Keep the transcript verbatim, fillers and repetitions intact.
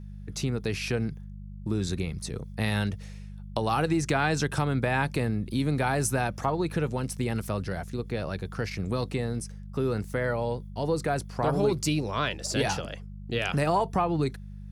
a team that they shouldn't lose a game to. And a lot of these guys are coming back, and even guys that probably could have went to the N F L draft. You look at like a Christian Wilkins, Cleveland Farrell, all those guys probably... Their whole D-line, essentially. Yeah. yeah. They all probably